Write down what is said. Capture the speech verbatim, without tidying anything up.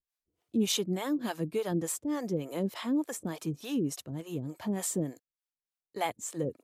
You should now have a good understanding of how the site is used by the young person. Let's look